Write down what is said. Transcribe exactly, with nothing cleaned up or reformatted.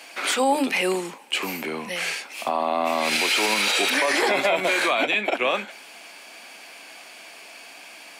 좋은 배우. 좋은 배우. 네. 아, 뭐 좋은 오빠, 좋은 선배도 아닌 그런